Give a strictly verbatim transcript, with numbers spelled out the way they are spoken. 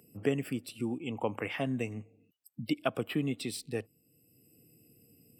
benefit you in comprehending the opportunities that